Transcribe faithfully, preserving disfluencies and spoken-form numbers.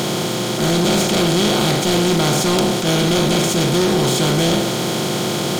Un escalier en colimaçon permet d'accéder au sommet.